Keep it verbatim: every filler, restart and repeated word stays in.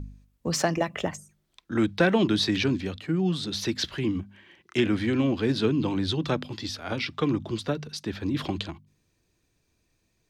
au sein de la classe. Le talent de ces jeunes virtuoses s'exprime et le violon résonne dans les autres apprentissages, comme le constate Stéphanie Franquin.